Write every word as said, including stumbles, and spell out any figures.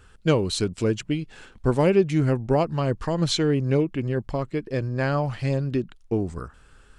"No," said Fledgeby, "provided you have brought my promissory note in your pocket, and now hand it over."